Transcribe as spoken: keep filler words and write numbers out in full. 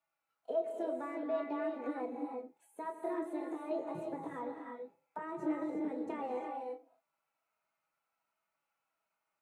एक सौ बानवे डाकघर, सत्रह सरकारी अस्पताल, पाँच नगर पंचायत,